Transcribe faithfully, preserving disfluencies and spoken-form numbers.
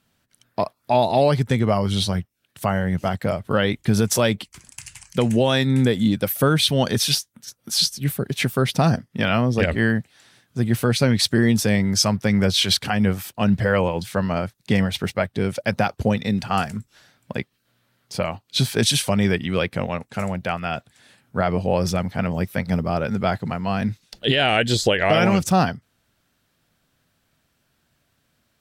all, all I could think about was just like firing it back up, right? Because it's like the one that you, the first one, it's just, it's just your, it's your first time, you know, it's like yep. you're, it's like your first time experiencing something that's just kind of unparalleled from a gamer's perspective at that point in time. Like, so it's just, it's just funny that you like kind of went, kind of went down that rabbit hole as I'm kind of like thinking about it in the back of my mind. Yeah. I just like, but I, I don't have time.